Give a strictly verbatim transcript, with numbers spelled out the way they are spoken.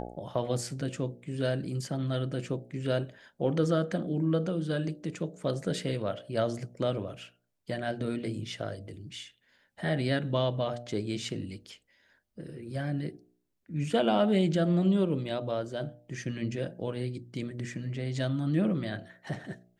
O havası da çok güzel, insanları da çok güzel. Orada zaten Urla'da özellikle çok fazla şey var, yazlıklar var. Genelde öyle inşa edilmiş. Her yer bağ bahçe, yeşillik. Ee, yani güzel abi, heyecanlanıyorum ya bazen düşününce. Oraya gittiğimi düşününce heyecanlanıyorum yani.